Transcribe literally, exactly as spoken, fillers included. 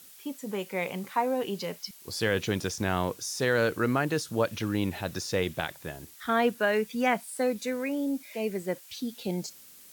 pizza baker in Cairo, Egypt. Well, Sarah joins us now. Sarah, remind us what Doreen had to say back then. Hi, both. Yes, so Doreen gave us a peek into